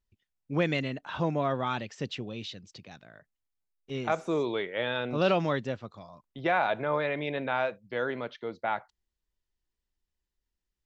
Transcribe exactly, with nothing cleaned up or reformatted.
women in homoerotic situations together is absolutely and a little more difficult. Yeah, no, and I mean, and that very much goes back